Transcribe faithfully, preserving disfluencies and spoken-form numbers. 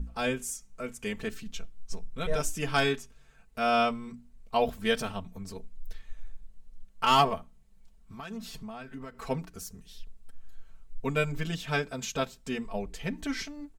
als, als Gameplay-Feature. So, ne? Ja. Dass die halt ähm, auch Werte haben und so. Aber manchmal überkommt es mich. Und dann will ich halt anstatt dem authentischen